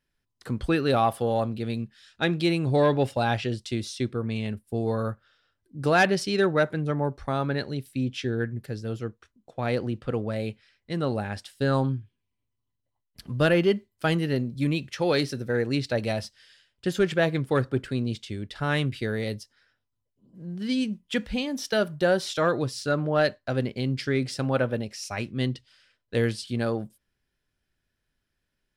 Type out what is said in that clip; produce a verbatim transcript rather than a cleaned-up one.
completely awful. I'm giving, I'm getting horrible flashes to Superman four. Glad to see their weapons are more prominently featured because those were quietly put away in the last film. But I did find it a unique choice, at the very least, I guess, to switch back and forth between these two time periods. The Japan stuff does start with somewhat of an intrigue, somewhat of an excitement. There's, you know,